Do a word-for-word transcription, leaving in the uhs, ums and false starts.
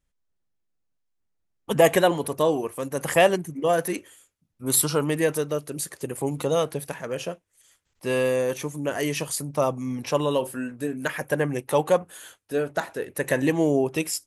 ده كده المتطور. فانت تخيل انت دلوقتي بالسوشيال ميديا تقدر تمسك التليفون كده، تفتح يا باشا، تشوف ان اي شخص انت ان شاء الله لو في الد- الناحيه التانيه من الكوكب، تفتح ت- تكلمه تكست